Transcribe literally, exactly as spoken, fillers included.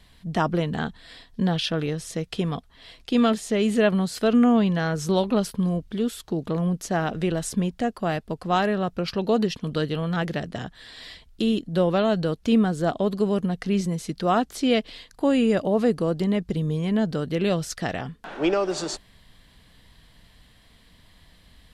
Dublina, našalio se Kimmel. Kimmel se izravno osvrnuo i na zloglasnu pljusku glumca Willa Smitha koja je pokvarila prošlogodišnju dodjelu nagrada i dovela do tima za odgovor na krizne situacije koji je ove godine primijenjen na dodjeli Oscara.